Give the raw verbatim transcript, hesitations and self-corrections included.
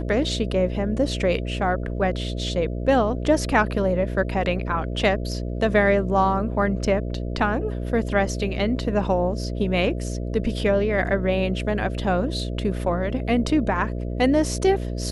First, she gave him the straight, sharp, wedge-shaped bill, just calculated for cutting out chips, the very long, horn-tipped tongue for thrusting into the holes he makes, the peculiar arrangement of toes, two forward and two back, and the stiff,